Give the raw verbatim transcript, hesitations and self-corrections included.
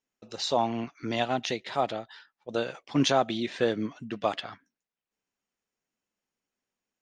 the song "Mera Jaikarta" for the Punjabi film Dupatta.